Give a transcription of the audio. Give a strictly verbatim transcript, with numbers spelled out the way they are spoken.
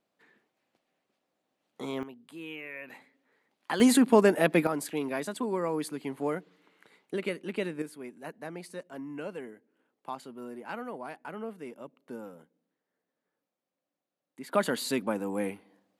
Oh my god. At least we pulled an epic on screen, guys. That's what we're always looking for. Look at it, look at it this way. That that makes it another possibility. I don't know why. I don't know if they upped the... These cards are sick, by the way.